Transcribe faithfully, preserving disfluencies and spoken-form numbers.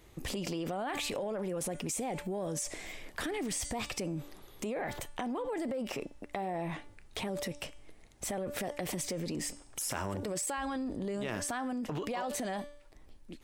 completely evil. And actually all it really was, like we said, was kind of respecting the earth. And what were the big uh, Celtic cele- festivities? Samhain. There was Samhain, Luna, yeah. Samhain, Bealtaine.